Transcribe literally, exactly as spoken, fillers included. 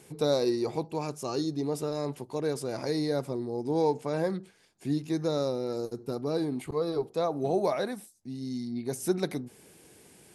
انت يحط واحد صعيدي مثلا في قرية سياحية، فالموضوع فاهم في كده تباين شوية وبتاع، وهو عرف يجسد لك